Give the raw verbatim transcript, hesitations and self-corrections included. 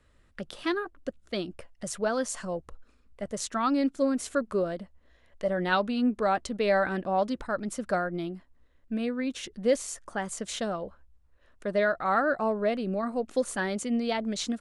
I cannot but think, as well as hope, that the strong influence for good that are now being brought to bear on all departments of gardening may reach this class of show, for there are already more hopeful signs in the admission of